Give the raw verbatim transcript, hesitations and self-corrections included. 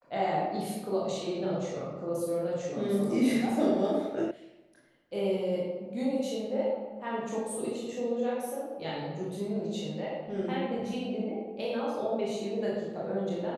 Eee, if kla şeyini açıyorum, klasörünü açıyorum Hı, if sonrasında. tamam. Eee, gün içinde hem çok su içmiş olacaksın, yani rutinin içinde Hı hem hı. de cildini en az on beş yirmi dakika önceden